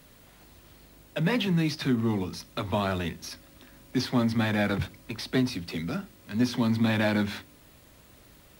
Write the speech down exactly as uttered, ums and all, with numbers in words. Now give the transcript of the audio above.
Imagine these two rulers are violins. This one's made out of expensive timber, and this one's made out of